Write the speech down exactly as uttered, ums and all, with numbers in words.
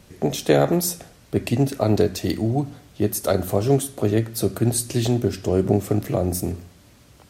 Insektensterbens beginnt an der T U jetzt ein Forschungsprojekt zur künstlichen Bestäubung von Pflanzen.